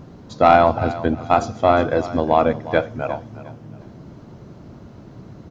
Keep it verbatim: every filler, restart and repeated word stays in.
style has been classified as melodic death metal.